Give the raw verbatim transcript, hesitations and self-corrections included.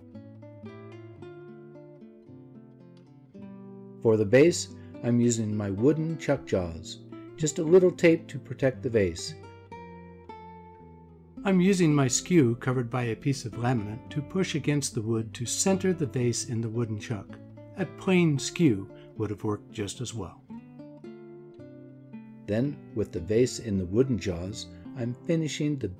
For the base, I'm using my wooden chuck jaws, just a little tape to protect the vase. I'm using my skew covered by a piece of laminate to push against the wood to center the vase in the wooden chuck. A plain skew would have worked just as well. Then, with the vase in the wooden jaws, I'm finishing the